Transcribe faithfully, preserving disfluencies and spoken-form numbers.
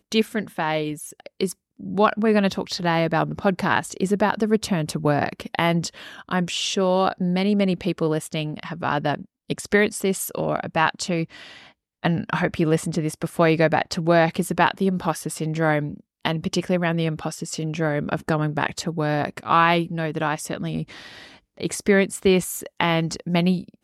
different phase is what we're going to talk today about on the podcast is about the return to work. And I'm sure many, many people listening have either experienced this or about to, and I hope you listen to this before you go back to work, is about the imposter syndrome, and particularly around the imposter syndrome of going back to work. I know that I certainly experienced this, and many